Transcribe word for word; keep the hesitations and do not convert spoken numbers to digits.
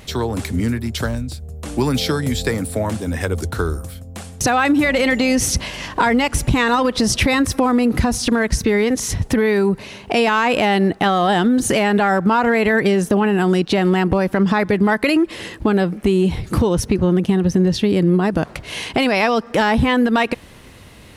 cultural and community trends will ensure you stay informed and ahead of the curve. So I'm here to introduce our next panel, which is Transforming Customer Experience Through A I and L L Ms. And our moderator is the one and only Jen Lamboy from Hybrid Marketing, one of the coolest people in the cannabis industry in my book. Anyway, I will uh, hand the mic.